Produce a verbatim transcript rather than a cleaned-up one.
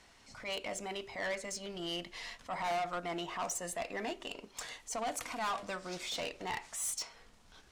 create as many pairs as you need for however many houses that you're making. So let's cut out the roof shape next.